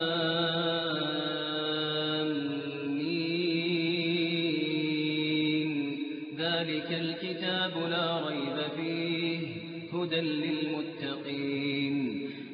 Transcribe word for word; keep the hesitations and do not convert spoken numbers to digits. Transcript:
ذلك الكتاب لا ريب فيه هدى للمتقين